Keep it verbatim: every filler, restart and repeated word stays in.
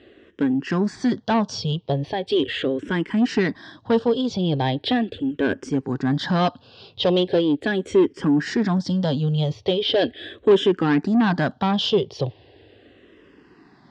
本周四到期本赛季首赛开始，恢复疫情以来暂停的接驳专车，球迷可以再次从市中心的 Union Station 或是 Gardena 的巴士总